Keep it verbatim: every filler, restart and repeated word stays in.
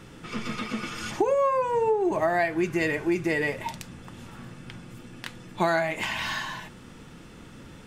Whoo! All right, we did it. We did it. All right.